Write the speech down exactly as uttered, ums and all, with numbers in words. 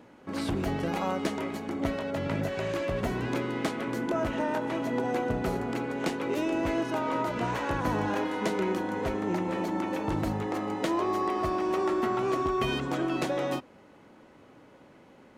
Sweet darling, but having love is all I feel. Ooh, it's too bad.